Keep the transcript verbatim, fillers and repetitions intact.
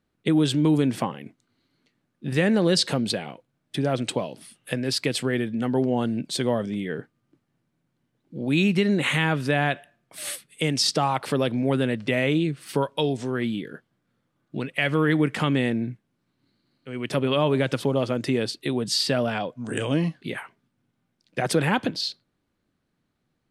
It was moving fine. Then the list comes out, two thousand twelve, and this gets rated number one cigar of the year. We didn't have that f- in stock for like more than a day for over a year. Whenever it would come in, and we would tell people, oh, we got the Flor de las Antillas, it would sell out. Really? Yeah. That's what happens.